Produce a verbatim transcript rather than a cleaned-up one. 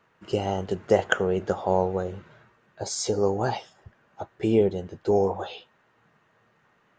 began to decorate the hallway, a silhouette appeared in the doorway.